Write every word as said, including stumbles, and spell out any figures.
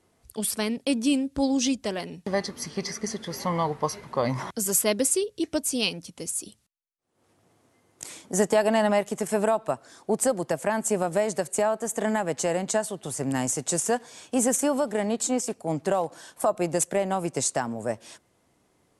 Освен един положителен. Вече психически се чувствам много по-спокойно. За себе си и пациентите си. Затягане на мерките в Европа. От събота Франция въвежда в цялата страна вечерен час от осемнайсет часа и засилва граничния си контрол в опит да спре новите щамове.